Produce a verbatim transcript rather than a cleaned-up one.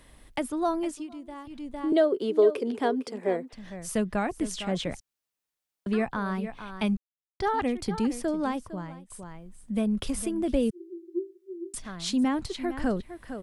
As long as you do that, you do that no evil no can, evil come, can to come to her. So guard so this guard treasure this of your eye, your eye and daughter to do so likewise. Then kissing the baby, she mounted her coat,